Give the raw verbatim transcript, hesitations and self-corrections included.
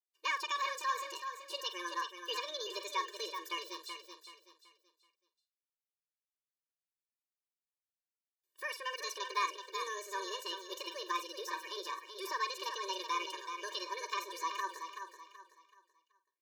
Now check out my own songs and tips. Shouldn't take very long at all. Here's everything you need to get this job completed from start to finish. First, remember to disconnect the battery. Even though this is only an intake, we typically advise you to do so for any job. Do so by disconnecting the negative battery terminal located under the passenger side column.